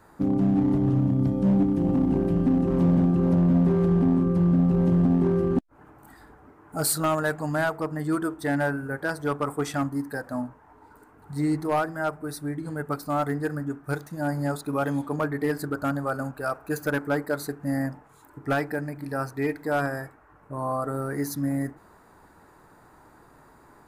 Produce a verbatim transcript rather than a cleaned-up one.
अस्सलाम वालेकुम, मैं आपको अपने यूट्यूब चैनल लेटेस्ट जॉब पर खुश आमदीद कहता हूँ जी। तो आज मैं आपको इस वीडियो में पाकिस्तान रेंजर में जो भर्तियाँ आई हैं उसके बारे में मुकम्मल डिटेल से बताने वाला हूँ कि आप किस तरह अप्लाई कर सकते हैं, अप्लाई करने की लास्ट डेट क्या है और इसमें